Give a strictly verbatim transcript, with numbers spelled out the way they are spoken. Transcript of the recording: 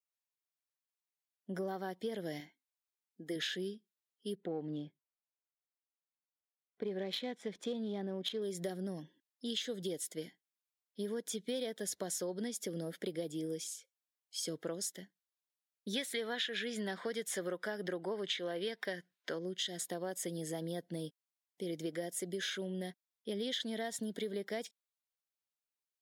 Глава первая. Дыши и помни. Превращаться в тень я научилась давно, еще в детстве. И вот теперь эта способность вновь пригодилась. Все просто. Если ваша жизнь находится в руках другого человека, то лучше оставаться незаметной, передвигаться бесшумно и лишний раз не привлекать